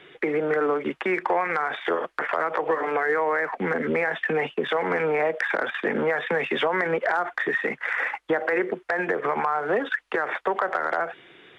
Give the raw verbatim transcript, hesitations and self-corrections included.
επιδημιολογική εικόνα σε ό,τι αφορά τον κορονοϊό, έχουμε μια συνεχιζόμενη έξαρση, μια συνεχιζόμενη αύξηση για περίπου πέντε εβδομάδες και αυτό καταγράφει